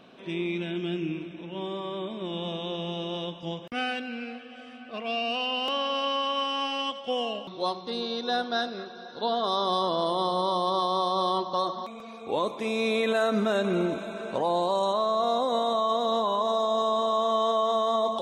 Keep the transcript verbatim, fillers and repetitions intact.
قيل من راق من راق وقيل من راق وقيل من راق